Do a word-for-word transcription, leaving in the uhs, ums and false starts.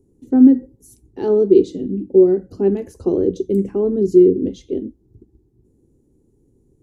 from its elevation, or Climax College, in Kalamazoo, Michigan.